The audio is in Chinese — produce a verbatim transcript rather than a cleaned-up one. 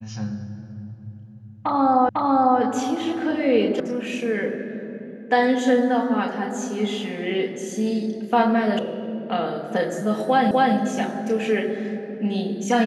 生。哦哦，其实可以，就是单身的话，它其实吸贩卖的呃粉丝的幻幻想，就是你像